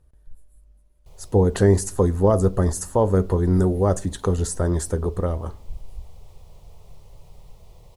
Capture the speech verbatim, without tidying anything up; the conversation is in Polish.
Społeczeństwo i władze państwowe powinny ułatwić korzystanie z tego prawa